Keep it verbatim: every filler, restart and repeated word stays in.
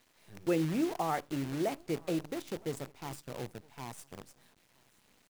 When you are elected, a bishop is a pastor over pastors.